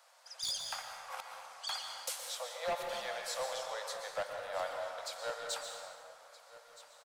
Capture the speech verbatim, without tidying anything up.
So year after year, it's always great to be back on the island. It's very